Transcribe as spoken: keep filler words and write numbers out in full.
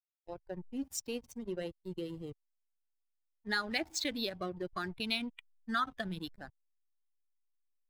और countries states में divide की गई है। Now let's study about the continent north America.